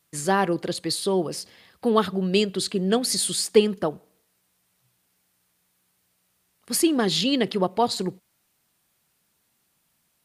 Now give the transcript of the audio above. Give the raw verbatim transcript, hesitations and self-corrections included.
Usar outras pessoas com argumentos que não se sustentam. Você imagina que o apóstolo